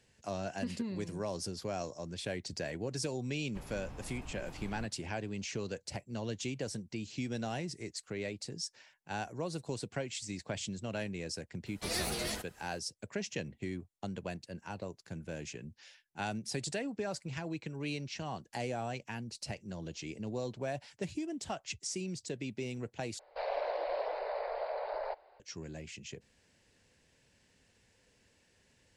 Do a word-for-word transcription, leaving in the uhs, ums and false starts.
uh, and with Roz as well on the show today. What does it all mean for the future of humanity? How do we ensure that technology doesn't dehumanize its creators? Uh, Roz, of course, approaches these questions not only as a computer scientist, but as a Christian who underwent an adult conversion. Um, so today we'll be asking how we can re-enchant A I and technology in a world where the human touch seems to be being replaced by a virtual relationship.